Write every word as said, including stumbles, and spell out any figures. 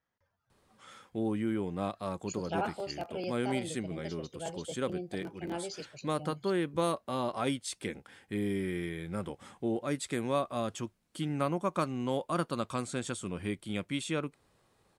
いうようなあことが出てきていると、まあ、読売新聞がいろいろとこう調べております。まあ、例えばあ愛知県、えー、など愛知県はあ直近なのかかんの新たな感染者数の平均や ピーシーアール